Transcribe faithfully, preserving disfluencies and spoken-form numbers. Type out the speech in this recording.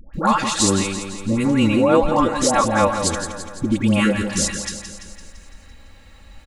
Cautiously, and leaning well upon the stout bowsprit, he began the descent.